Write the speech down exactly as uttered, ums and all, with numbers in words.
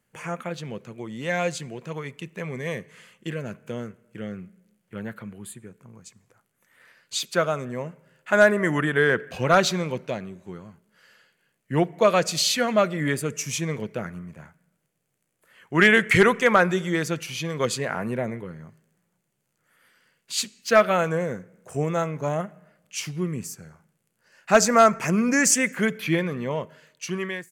파악하지 못하고 이해하지 못하고 있기 때문에 일어났던 이런 연약한 모습이었던 것입니다. 십자가는요, 하나님이 우리를 벌하시는 것도 아니고요, 욥과 같이 시험하기 위해서 주시는 것도 아닙니다. 우리를 괴롭게 만들기 위해서 주시는 것이 아니라는 거예요. 십자가는 고난과 죽음이 있어요. 하지만 반드시 그 뒤에는요, 주님의